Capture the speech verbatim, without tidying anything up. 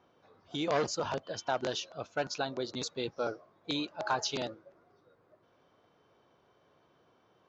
He also helped establish a French-language newspaper, "E Acadien".